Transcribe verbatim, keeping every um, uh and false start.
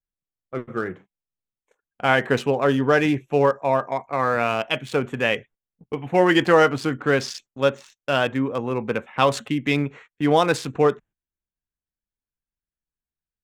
Agreed. All right, Chris. Well, are you ready for our our, our uh, episode today? But before we get to our episode, Chris, let's uh, do a little bit of housekeeping. If you want to support